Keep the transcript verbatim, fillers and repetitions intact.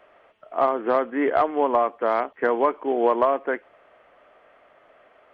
आज़ादी अमोलाता के वको वलाता